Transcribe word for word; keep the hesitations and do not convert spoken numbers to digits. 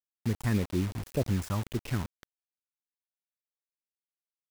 Mechanically, he set himself to count.